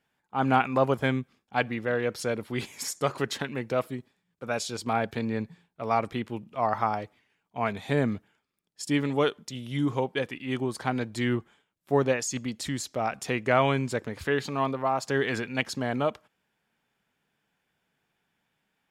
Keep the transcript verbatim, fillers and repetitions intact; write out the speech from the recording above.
I'm not in love with him. I'd be very upset if we stuck with Trent McDuffie, but that's just my opinion. A lot of people are high on him. Steven, what do you hope that the Eagles kind of do for that C B two spot? Tay Gowan, Zach McPherson are on the roster. Is it next man up?